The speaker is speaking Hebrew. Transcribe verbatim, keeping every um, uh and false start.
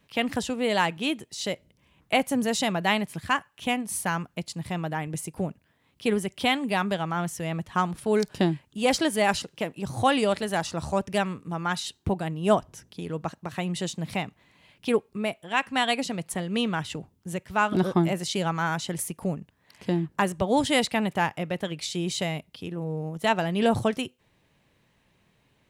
כן חשוב לי להגיד שעצם זה שהם עדיין אצלך, כן שם את שניכם עדיין בסיכון. כאילו זה כן גם ברמה מסוימת harmful. כן. יש לזה, כן, יכול להיות לזה השלכות גם ממש פוגעניות, כאילו בחיים של שניכם. כאילו, רק מהרגע שמצלמים משהו, זה כבר נכון. איזושהי רמה של סיכון. כן. אז ברור שיש כאן את ההיבט הרגשי שכאילו, זה, אבל אני לא יכולתי,